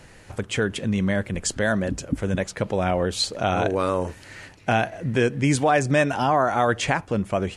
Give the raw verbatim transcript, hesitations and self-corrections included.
Catholic Church and the American Experiment for the next couple hours. Uh, oh, wow. Uh, the, these wise men are our chaplain, Father